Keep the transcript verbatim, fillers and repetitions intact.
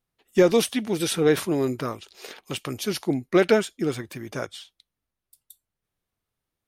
Hi ha dos tipus de serveis fonamentals: les pensions completes i les activitats.